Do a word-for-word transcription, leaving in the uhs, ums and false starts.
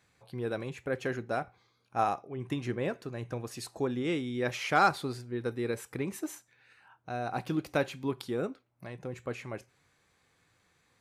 alquimia da mente para te ajudar a, o entendimento, né? Então você escolher e achar suas verdadeiras crenças, uh, aquilo que está te bloqueando, né? Então a gente pode chamar de